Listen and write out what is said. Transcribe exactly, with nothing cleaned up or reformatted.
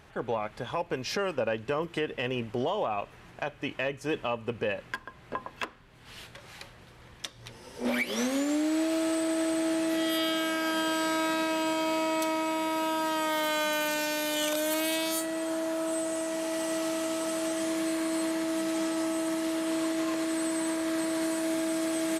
block to help ensure that I don't get any blowout at the exit of the bit.